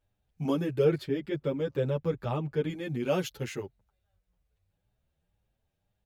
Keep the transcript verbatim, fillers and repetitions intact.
મને ડર છે કે તમે તેના પર કામ કરીને નિરાશ થશો.